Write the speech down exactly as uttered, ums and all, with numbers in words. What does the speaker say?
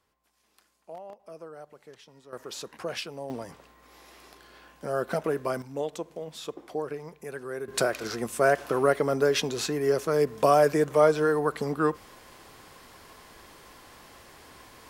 All other applications are for suppression only and are accompanied by multiple supporting integrated tactics. In fact, the recommendation to C D F A by the Advisory Working Group